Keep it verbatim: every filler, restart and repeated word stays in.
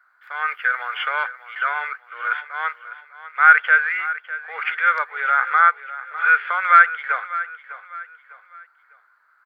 سان، کرمانشاه، ایلام، لرستان، مرکزی، کوهگیلویه و بویراحمد، خوزستان و گیلان.